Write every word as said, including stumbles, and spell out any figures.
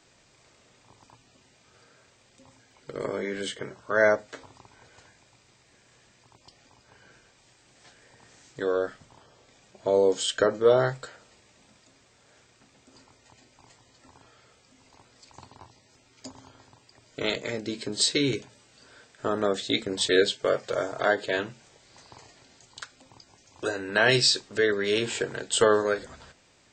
So you're just going to wrap your olive scud back. And, and you can see, I don't know if you can see this, but uh, I can, the nice variation. It's sort of like